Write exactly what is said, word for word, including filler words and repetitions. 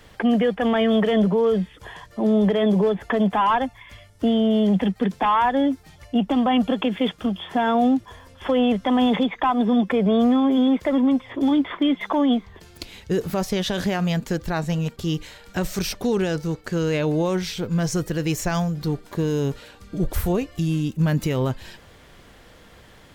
que me deu também um grande gozo, um grande gozo cantar e interpretar, e também para quem fez produção foi também arriscarmos um bocadinho e estamos muito, muito felizes com isso. Vocês realmente trazem aqui a frescura do que é hoje, mas a tradição do que, o que foi, e mantê-la.